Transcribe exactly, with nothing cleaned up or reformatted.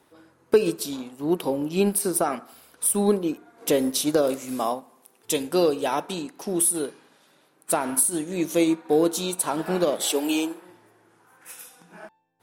背脊如同鹰翅上梳理整齐的羽毛，整个崖壁酷似展翅欲飞、搏击长空的雄鹰。